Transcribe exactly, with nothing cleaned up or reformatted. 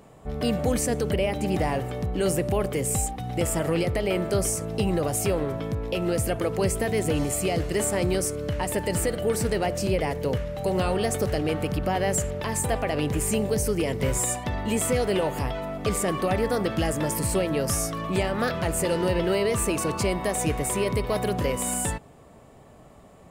Impulsa tu creatividad, los deportes, desarrolla talentos, innovación. En nuestra propuesta desde inicial tres años hasta tercer curso de bachillerato, con aulas totalmente equipadas hasta para veinticinco estudiantes. Liceo de Loja, el santuario donde plasmas tus sueños. Llama al cero nueve nueve, seis ocho cero, siete siete cuatro tres.